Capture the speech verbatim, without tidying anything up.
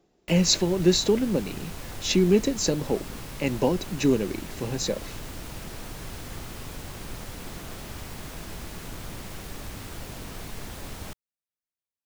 As for the stolen money, she remitted some home and bought jewelry for herself.